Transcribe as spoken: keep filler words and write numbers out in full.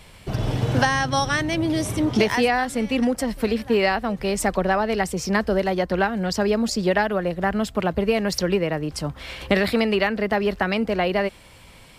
Decía sentir mucha felicidad, aunque se acordaba del asesinato del ayatolá. No sabíamos si llorar o alegrarnos por la pérdida de nuestro líder, ha dicho. El régimen de Irán reta abiertamente la ira de...